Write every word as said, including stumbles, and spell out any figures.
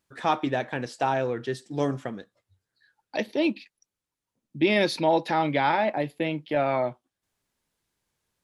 copy that kind of style or just learn from it? I think being a small town guy, I think uh,